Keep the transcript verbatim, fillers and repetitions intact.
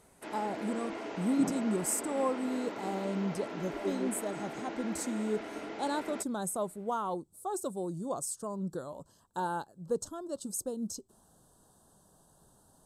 uh, you know, reading your story and the things that have happened to you. And I thought to myself, wow, first of all, you are a strong girl. Uh, the time that you've spent